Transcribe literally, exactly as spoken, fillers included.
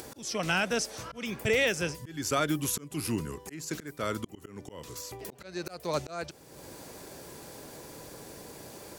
impulsionadas por empresas. Elisário dos Santos Júnior, ex-secretário do governo Covas. O candidato Haddad